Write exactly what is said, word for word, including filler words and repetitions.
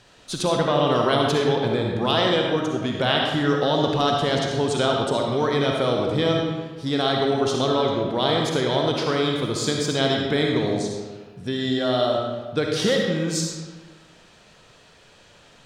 to talk about on our roundtable, and then Brian Edwards will be back here on the podcast to close it out. We'll talk more N F L with him. He and I go over some underdogs. Will Brian stay on the train for the Cincinnati Bengals? The uh, the Kittens